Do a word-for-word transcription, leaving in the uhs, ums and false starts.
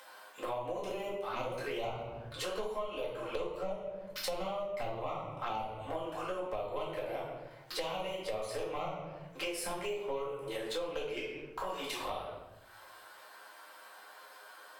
ᱱᱚᱣᱟ ᱢᱩᱫᱽᱨᱮ ᱵᱷᱟᱨᱚᱛ ᱨᱮᱭᱟᱜ ᱡᱚᱛᱚ ᱠᱷᱚᱱ ᱞᱟᱹᱴᱩ ᱞᱟᱹᱣᱠᱟᱹ ᱪᱟᱞᱟᱣ ᱛᱟᱞᱢᱟ ᱟᱨ ᱢᱚᱱ ᱵᱷᱩᱞᱟᱹᱣ ᱵᱟᱜᱣᱟᱱ ᱠᱟᱱᱟ, ᱡᱟᱦᱟᱸᱨᱮ ᱡᱟᱣ ᱥᱮᱨᱢᱟ ᱜᱮ ᱥᱟᱸᱜᱮ ᱦᱚᱲ ᱧᱮᱞ ᱡᱚᱝ ᱞᱟᱹᱜᱤᱫ ᱠᱚ ᱦᱤᱡᱩᱜᱼᱟ।